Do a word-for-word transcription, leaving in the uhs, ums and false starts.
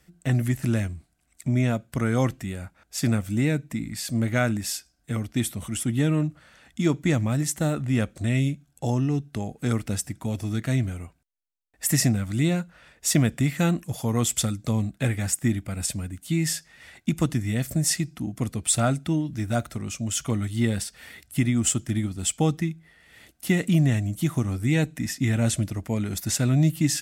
εν Βιθλεέμ, μια προεόρτια συναυλία της μεγάλης εορτής των Χριστουγέννων, η οποία μάλιστα διαπνέει όλο το εορταστικό δωδεκαήμερο. Στη συναυλία συμμετείχαν ο χορός ψαλτών Εργαστήρι Παρασημαντικής υπό τη διεύθυνση του πρωτοψάλτου διδάκτορος μουσικολογίας κυρίου Σωτηρίου Δεσπότη και η νεανική χοροδία της Ιεράς Μητροπόλεως Θεσσαλονίκης